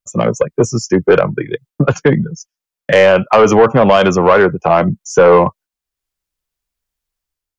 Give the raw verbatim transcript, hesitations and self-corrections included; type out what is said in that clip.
and I was like, this is stupid. I'm leaving. I'm not doing this. And I was working online as a writer at the time. So